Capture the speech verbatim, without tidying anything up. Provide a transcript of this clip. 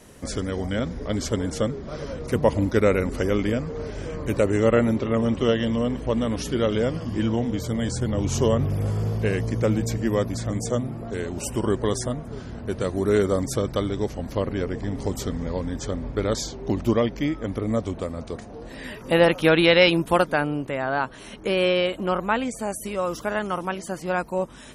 Zen egunean, han izan nintzen, Kepa Junkeraren jaialdian, eta bigarren entrenamentu egin duen joan den ostiralean, Bilbon bizena izen auzoan, e, kitaldi txiki bat izan zen, e, Uzturre plazan, eta gure dantza taldeko fanfarriarekin jotzen egon nintzen. Beraz, kulturalki entrenatuta nator. Ederki, hori ere importantea da. E, normalizazio, euskararen normalizaziorako